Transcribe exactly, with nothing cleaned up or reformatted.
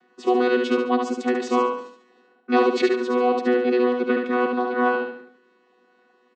So many chick once it takes off. Now the chickens are all together in the big cabin on their own.